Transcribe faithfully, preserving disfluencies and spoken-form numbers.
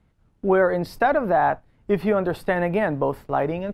where instead of that, if you understand, again, both lighting and